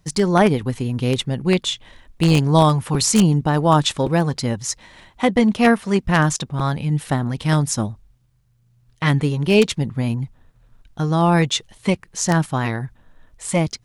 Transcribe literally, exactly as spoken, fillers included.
was delighted with the engagement which, being long foreseen by watchful relatives, had been carefully passed upon in family council. And the engagement ring, a large, thick sapphire, set